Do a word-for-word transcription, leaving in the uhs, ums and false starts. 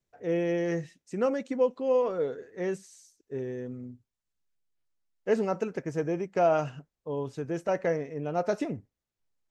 Eh, si no me equivoco, eh, es, eh, es un atleta que se dedica o se destaca en, en la natación.